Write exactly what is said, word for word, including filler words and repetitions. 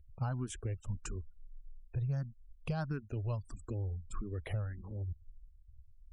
I was grateful, too, that he had gathered the wealth of gold we were carrying home.